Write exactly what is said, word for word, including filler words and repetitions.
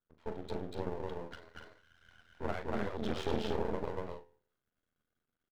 Right, right, just so